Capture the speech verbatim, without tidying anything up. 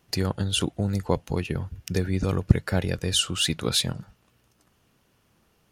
convirtió en su único apoyo debido a lo precaria de su situación.